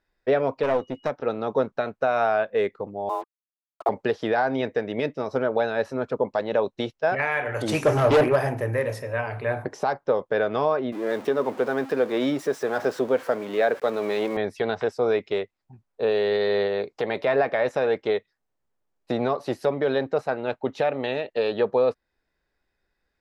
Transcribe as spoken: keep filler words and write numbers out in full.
Sabíamos que era autista, pero no con tanta eh, como complejidad ni entendimiento. Nosotros, bueno, ese es nuestro compañero autista. Claro, los chicos no lo ibas a entender a esa edad, claro. Exacto, pero no, y entiendo completamente lo que dices, se me hace súper familiar cuando me mencionas eso de que, eh, que me queda en la cabeza de que si, no, si son violentos al no escucharme, eh, yo puedo